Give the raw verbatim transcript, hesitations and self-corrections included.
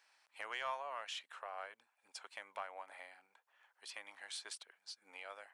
"Here we all are," she cried, and took him by one hand, retaining her sister's in the other.